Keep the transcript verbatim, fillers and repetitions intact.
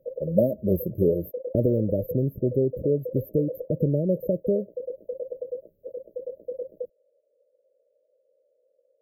and that disappears. Other investments will go towards the state's economic sector